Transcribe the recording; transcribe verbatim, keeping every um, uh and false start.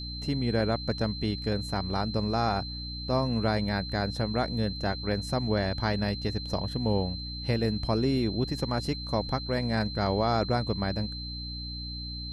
ที่มีรายรับประจำปีเกินสามล้านดอลลาร์ต้องรายงานการชำระเงินจาก Ransomware ภายในเจ็ดสิบสองชั่วโมงเฮเลน พอลลี่วุฒิสมาชิกของพรรคแรงงานกล่าวว่าร่างกฎหมายดัง